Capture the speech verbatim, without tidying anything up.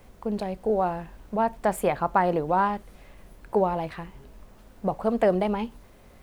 คุณจอยกลัวว่าจะเสียเขาไปหรือว่ากลัวอะไรคะบอกเพิ่มเติมได้ไหม